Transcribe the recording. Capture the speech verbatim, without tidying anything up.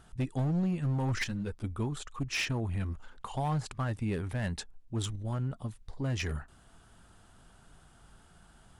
The only emotion that the ghost could show him, caused by the event, was one of pleasure.